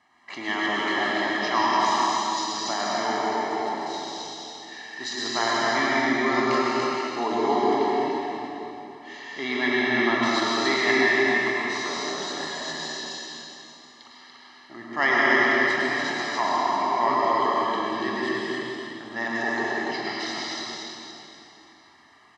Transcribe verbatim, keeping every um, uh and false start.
King Alfred Chance about your thoughts. This is about you working for your people, even in the most severe and difficult circumstances. And we pray that we can take to the heart of our God who delivers and therefore can trust.